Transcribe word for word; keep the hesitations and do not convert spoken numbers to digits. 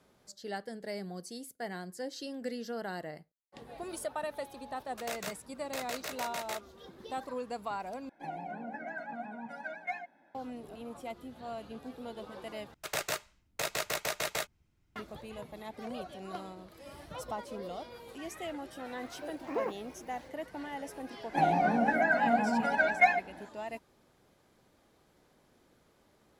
Oscilat între emoții, speranță și îngrijorare. Cum vi se pare festivitatea de deschidere aici la Teatrul de Vară? O inițiativă, din punctul meu de vedere, copiilor că ne-a primit în uh, spațiul lor. Este emoționant și pentru părinți, dar cred că mai ales pentru copii, mai ales cei de clasă pregătitoare.